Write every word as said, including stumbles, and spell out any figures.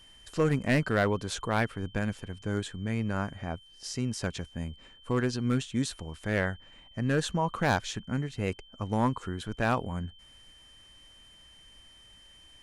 Floating anchor I will describe for the benefit of those who may not have seen such a thing, for it is a most useful affair, and no small craft should undertake a long cruise without one.